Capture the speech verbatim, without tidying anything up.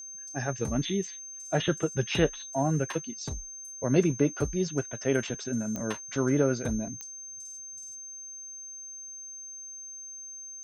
I have the munchies. I should put the chips on the cookies. Or maybe bake cookies with potato chips in them or Doritos in them.